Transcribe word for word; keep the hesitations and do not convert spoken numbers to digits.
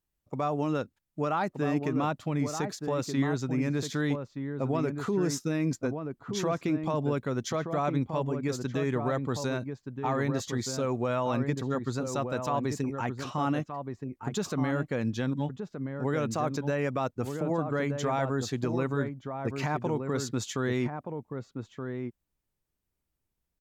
about one of the, what I think in my twenty-six plus years of the industry, of one of the coolest things that the trucking public or the truck driving public gets to do to represent our industry so well and get to represent something that's obviously iconic for just America in general. We're going to talk today about the four great drivers who delivered the Capitol Christmas tree.